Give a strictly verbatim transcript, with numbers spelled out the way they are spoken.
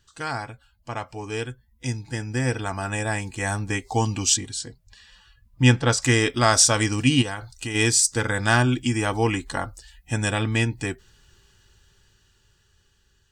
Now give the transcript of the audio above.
buscar para poder entender la manera en que han de conducirse. Mientras que la sabiduría, que es terrenal y diabólica, generalmente